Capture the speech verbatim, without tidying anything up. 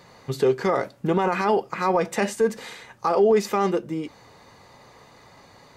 was to occur. No matter how, how I tested, I always found that the